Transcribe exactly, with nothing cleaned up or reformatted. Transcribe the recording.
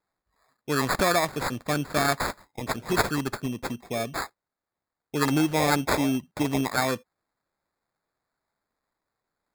We're going to start off with some fun facts and some history between the two clubs. We're going to move on to giving our